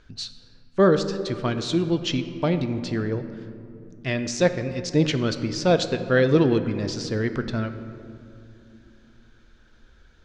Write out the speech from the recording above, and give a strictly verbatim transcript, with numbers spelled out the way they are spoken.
First, to find a suitable cheap binding material, and second, its nature must be such that very little would be necessary per ton of